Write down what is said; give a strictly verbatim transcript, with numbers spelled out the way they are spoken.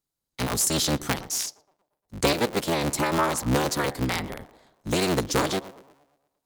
an Ossetian prince. David became Tamar's military commander, leading the Georgian